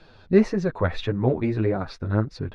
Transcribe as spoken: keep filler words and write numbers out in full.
This is a question more easily asked than answered.